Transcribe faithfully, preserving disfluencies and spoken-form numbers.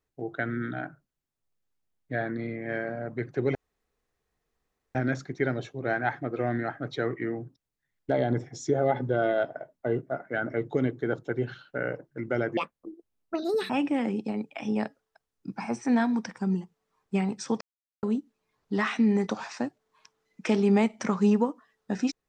وكان يعني بيكتبوا لها ناس كتيرة مشهورة، يعني أحمد رامي وأحمد شوقي و... لا يعني تحسيها واحدة يعني أيكونيك كده في تاريخ البلد. وهي حاجة يعني هي بحس إنها متكاملة، يعني صوت قوي، لحن تحفة، كلمات رهيبة، مفيش